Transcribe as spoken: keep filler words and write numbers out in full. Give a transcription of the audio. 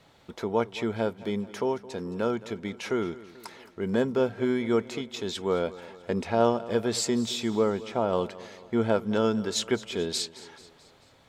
to what you have been taught and know to be true. Remember who your teachers were and how, ever since you were a child, you have known the Scriptures,